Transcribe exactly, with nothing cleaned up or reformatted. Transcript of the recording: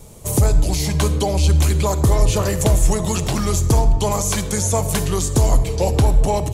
Faites trop, je suis dedans, j'ai pris de la coche. J'arrive en fuego, je brûle le stop. Dans la cité, ça vide le stock. Hop hop hop.